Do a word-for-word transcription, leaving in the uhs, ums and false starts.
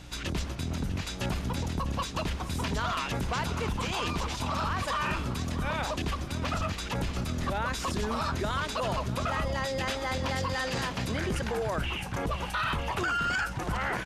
Snark, badikadig, Gasu, gago. La la la la la la la. Nindis aboard.